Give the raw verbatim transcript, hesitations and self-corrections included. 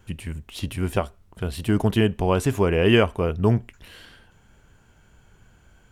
Tu, tu, si tu veux faire, enfin, si tu veux continuer de progresser, il faut aller ailleurs, quoi. Donc,